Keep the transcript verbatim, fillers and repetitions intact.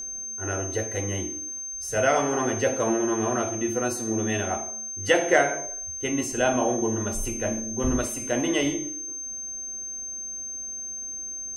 ana ro jakka nyai sadaga ngono nga jakka ngono nga ona to difference mu mena ga jakka ken islam ma gonno mastikan gonno mastikan nyai